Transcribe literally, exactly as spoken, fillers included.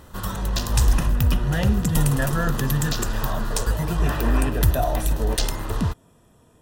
Langdon never visited the top. I think they donated a bell for